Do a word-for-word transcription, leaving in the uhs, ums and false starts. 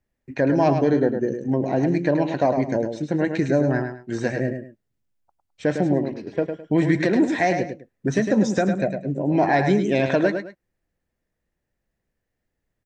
بيتكلموا على البرجر ده، هم قاعدين بيتكلموا على حاجه عبيطه أوي، بس انت مركز قوي معاهم مش زهقان. شايفهم شايف ومش بيتكلموا في حاجه، بس انت مستمتع، انت هم قاعدين يعني خلي بالك.